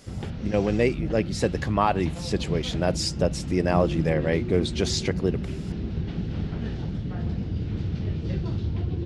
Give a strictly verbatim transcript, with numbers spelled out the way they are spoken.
you know, when they, like you said, the commodity situation, that's that's the analogy there, right? It goes just strictly to